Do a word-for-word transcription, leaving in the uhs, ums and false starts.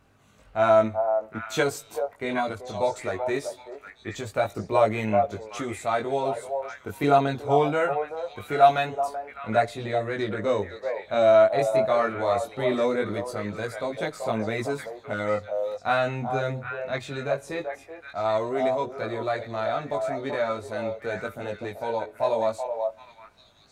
Um, it just came out of the box like this. You just have to plug in the two sidewalls, the filament holder, the filament, and actually are ready to go. Uh, S D card was preloaded with some test objects, some vases, uh, and um, actually that's it. I uh, really hope that you like my unboxing videos, and uh, definitely follow, follow us